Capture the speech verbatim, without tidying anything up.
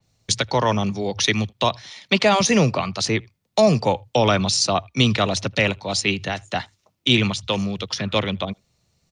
koronan vuoksi, mutta mikä on sinun kantasi? Onko olemassa minkälaista pelkoa siitä, että ilmastonmuutoksen torjuntaan